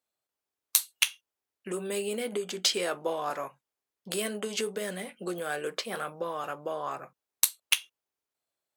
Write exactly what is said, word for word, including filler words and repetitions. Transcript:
Lumegine ducu tye aboro gin ducu bene gunywalo lutino aboro aboro.